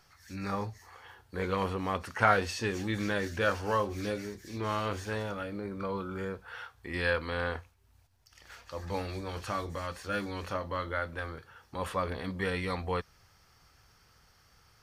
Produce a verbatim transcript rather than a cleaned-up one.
You know? Nigga on some out the college shit. We the next death row, nigga. You know what I'm saying? Like, niggas know what it is. But yeah, man. So, boom, we're gonna talk about, today we're gonna talk about, goddamn it, motherfucking N B A YoungBoy.